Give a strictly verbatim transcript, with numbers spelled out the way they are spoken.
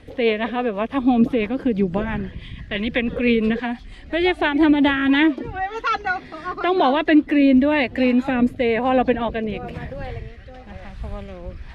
สเตย์นะคะแบบว่าถ้าโฮมสเตย์ก็คืออยู่บ้านแต่นี่เป็นกรีนนะคะไม่ใช่ฟาร์มธรรมดานะต้องบอกว่าเป็นกรีนด้วยกรีนฟาร์มสเตย์เพราะเราเป็นออร์แกนิกนะคะเพราะว่าเรา